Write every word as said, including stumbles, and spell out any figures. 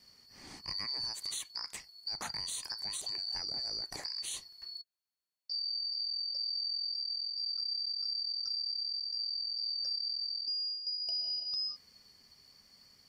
I don't have to spot a crash of a slow hour crash.